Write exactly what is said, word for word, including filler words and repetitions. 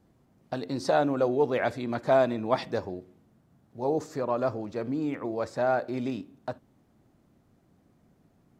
الإنسان لو وضع في مكان وحده ووفر له جميع وسائل